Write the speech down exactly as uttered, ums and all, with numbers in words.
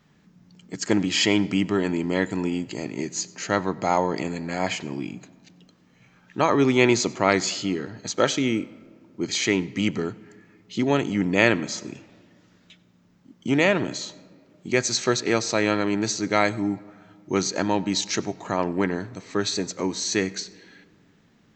It's going to be Shane Bieber in the American League, and it's Trevor Bauer in the National League. Not really any surprise here, especially with Shane Bieber. He won it unanimously. Unanimous. He gets his first A L Cy Young. I mean, this is a guy who was M L B's Triple Crown winner, the first since oh six.